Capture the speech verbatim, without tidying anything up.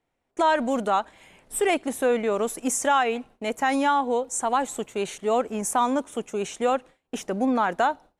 Burada sürekli söylüyoruz, İsrail, Netanyahu savaş suçu işliyor, insanlık suçu işliyor. İşte bunlar da